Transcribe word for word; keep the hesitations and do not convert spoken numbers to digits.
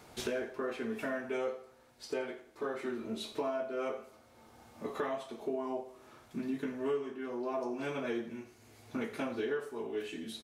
Static pressure in the return duct, static pressure in the supply duct, across the coil. I mean, you can really do a lot of eliminating when it comes to airflow issues.